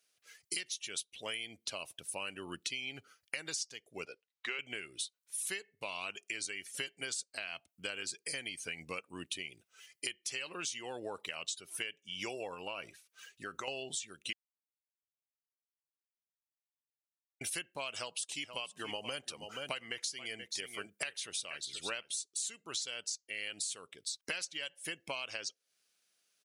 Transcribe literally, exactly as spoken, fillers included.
It's just plain tough to find a routine and to stick with it. Good news. Fitbod is a fitness app that is anything but routine. It tailors your workouts to fit your life, your goals, your gear. Fitbod helps keep helps up your keep momentum, up your momentum by mixing by in mixing different in exercises, exercise. reps, supersets, and circuits. Best yet, Fitbod has